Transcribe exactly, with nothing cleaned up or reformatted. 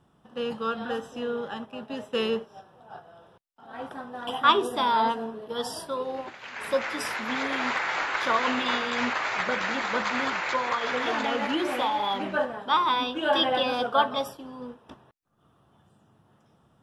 God bless you and keep you safe. Hi Sam, you're so such a sweet, charming, bubbly, bubbly boy. I love you, Sam. Bye. Take care. God bless you.